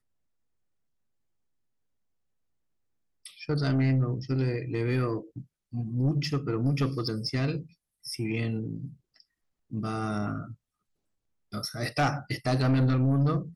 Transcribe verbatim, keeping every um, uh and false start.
Yo también no- yo le, le veo mucho, pero mucho potencial, si bien va, o sea, está, está cambiando el mundo,